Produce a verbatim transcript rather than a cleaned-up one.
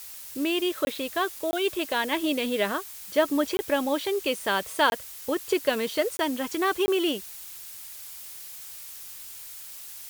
मेरी खुशी का कोई ठिकाना ही नहीं रहा जब मुझे प्रमोशन के साथ साथ उच्च कमीशन संरचना भी मिली।